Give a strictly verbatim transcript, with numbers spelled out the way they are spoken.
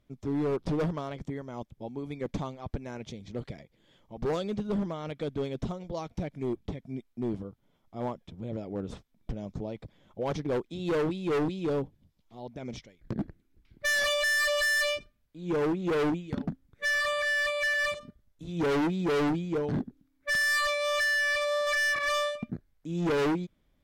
through your through the harmonica through your mouth while moving your tongue up and down to change it. Okay. While blowing into the harmonica, doing a tongue block technu- technu- maneuver. I want to, whatever that word is pronounced like. I want you to go E-O, E-O, E-O. I'll demonstrate. E-O, E-O, E-O. E-O, E-O, E-O. E-O, E-O.